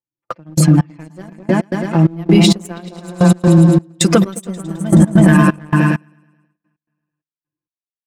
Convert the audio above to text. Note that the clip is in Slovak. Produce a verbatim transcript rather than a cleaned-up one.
ktorom sa nachádza. A mňa by ešte zaujímalo, čo to vlastne znamená.